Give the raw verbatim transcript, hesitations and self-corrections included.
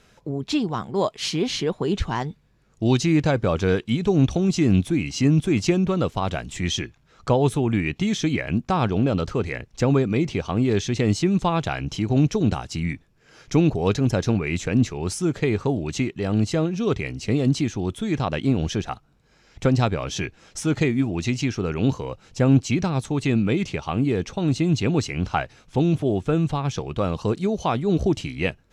五 G 网络实时回传。五 G 代表着移动通信最新最尖端的发展趋势，高速率、低时延、大容量的特点将为媒体行业实现新发展提供重大机遇。中国正在成为全球 四 K 和 五 G 两项热点前沿技术最大的应用市场。专家表示 ，四 K 与 五 G 技术的融合将极大促进媒体行业创新节目形态、丰富分发手段和优化用户体验，